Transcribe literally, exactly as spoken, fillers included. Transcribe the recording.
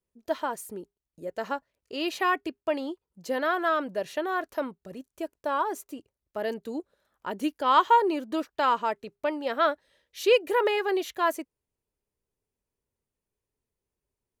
क्षुब्धः अस्मि यतः एषा टिप्पणी जनानां दर्शनार्थं परित्यक्ता अस्ति, परन्तु अधिकाः निर्दुष्टाः टिप्पण्यः शीघ्रमेव निष्कासि